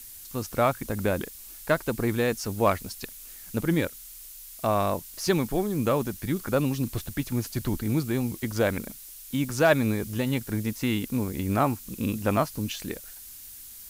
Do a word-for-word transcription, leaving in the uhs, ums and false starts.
страх и так далее. Как это проявляется в важности. Например, все мы помним, да, вот этот период, когда нам нужно поступить в институт, и мы сдаем экзамены. И экзамены для некоторых детей, ну и нам, для нас в том числе,